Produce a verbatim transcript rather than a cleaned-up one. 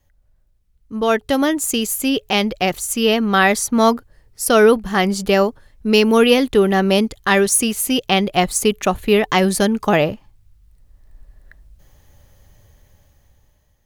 বৰ্তমান C C and F C March mug স্বৰূপ Bhanjdeo memorial tournament আৰু C C and F C ট্ৰফীৰ আয়োজন কৰে।